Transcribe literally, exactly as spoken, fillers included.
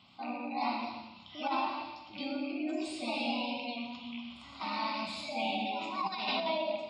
What do you say? I say